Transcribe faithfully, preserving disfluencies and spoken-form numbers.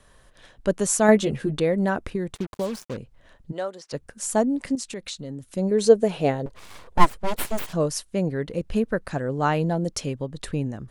But the sergeant, who dared not peer too closely, noticed a sudden constriction in the fingers of the hand with which his host fingered a paper cutter lying on the table between them.